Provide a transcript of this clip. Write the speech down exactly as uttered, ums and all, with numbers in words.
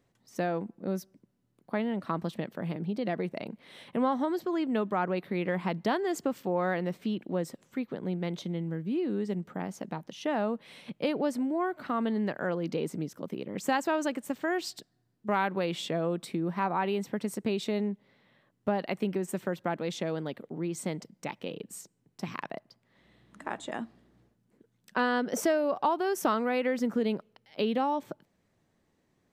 So it was quite an accomplishment for him. He did everything. And while Holmes believed no Broadway creator had done this before, and the feat was frequently mentioned in reviews and press about the show, it was more common in the early days of musical theater. So that's why I was like, it's the first Broadway show to have audience participation, but I think it was the first Broadway show in like recent decades to have it. Gotcha. Um, so although songwriters, including Adolph